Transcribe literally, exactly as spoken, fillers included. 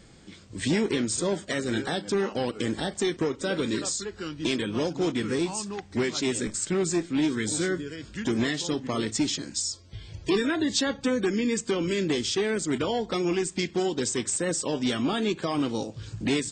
view himself as an actor or an active protagonist in the local debates, which is exclusively reserved to national politicians. In another chapter, the Minister Mende shares with all Congolese people the success of the Amani Carnival. This